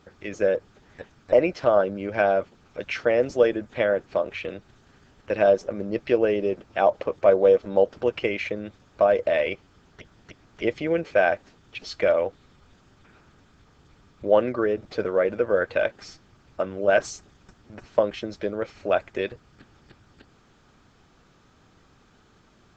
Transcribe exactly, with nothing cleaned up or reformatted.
is that anytime you have a translated parent function that has a manipulated output by way of multiplication by a, if you in fact just go one grid to the right of the vertex, unless the function's been reflected